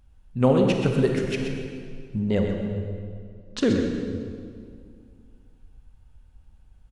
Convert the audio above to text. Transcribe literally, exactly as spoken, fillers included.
Knowledge of literature, nil. two.